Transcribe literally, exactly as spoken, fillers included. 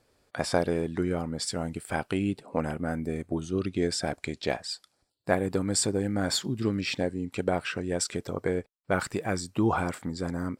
اثر لوی آرمسترانگ فقید، هنرمند بزرگ سبک جاز. در ادامه صدای مسعود رو میشنویم که بخشایی از کتاب وقتی از دو حرف میزنم